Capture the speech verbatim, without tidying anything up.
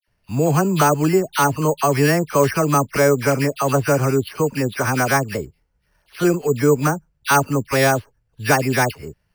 मोहन बाबुले आफ्नो अभिनय कौशलमा प्रयोग गर्ने अवसरहरू छोप्ने चाहना राख्दै फिल्म उद्योगमा आफ्नो प्रयास जारी राखे।